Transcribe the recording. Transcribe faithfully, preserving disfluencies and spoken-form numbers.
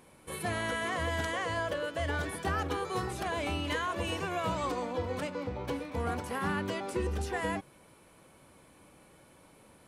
Sound of an unstoppable train, I'll either own it or I'm tied there to the track.